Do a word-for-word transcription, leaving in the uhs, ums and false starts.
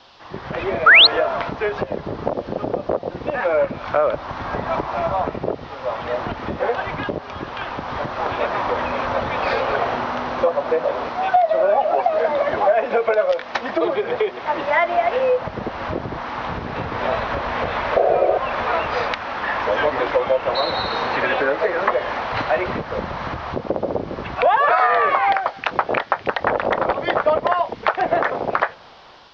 Ah ouais. Il n'a pas l'air... Il tombe. Allez, allez, allez. Tu veux les pénaliser, hein? Allez, Christophe.